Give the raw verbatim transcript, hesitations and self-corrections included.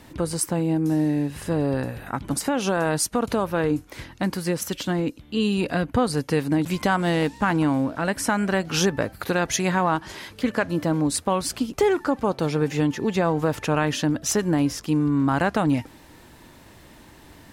Pozostajemy w atmosferze sportowej, entuzjastycznej i pozytywnej. Witamy panią Aleksandrę Grzybek, która przyjechała kilka dni temu z Polski tylko po to, żeby wziąć udział we wczorajszym sydnejskim maratonie.